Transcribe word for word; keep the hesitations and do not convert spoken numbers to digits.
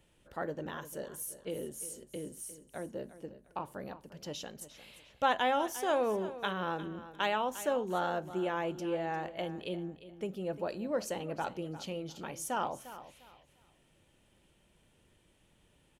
part of the masses is is are the, the offering up the petitions. But I also um, I also love the idea, and in thinking of what you were saying about being changed myself,